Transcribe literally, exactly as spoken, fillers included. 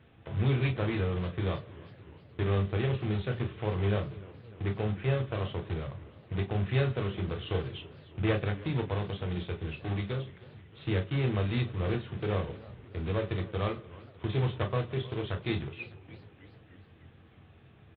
Muy rica vida de una ciudad, pero lanzaríamos un mensaje formidable, de confianza a la sociedad, de confianza a los inversores, de atractivo para otras administraciones públicas, si aquí en Madrid, una vez superado el debate electoral, fuésemos capaces todos aquellos